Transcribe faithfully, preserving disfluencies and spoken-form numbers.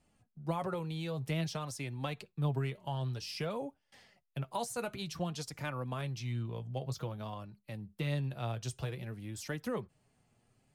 Robert O'Neill, Dan Shaughnessy, and Mike Milbury on the show. And I'll set up each one just to kind of remind you of what was going on, and then uh, just play the interview straight through.